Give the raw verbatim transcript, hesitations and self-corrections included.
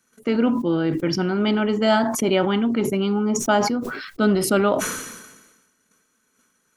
este grupo de personas menores de edad, sería bueno que estén en un espacio donde solo